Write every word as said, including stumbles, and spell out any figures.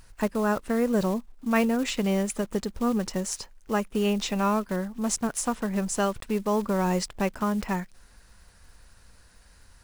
I go out very little. My notion is that the diplomatist, like the ancient augur, must not suffer himself to be vulgarized by contact.